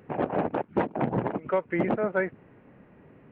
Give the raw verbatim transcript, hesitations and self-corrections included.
Cinco pisos, seis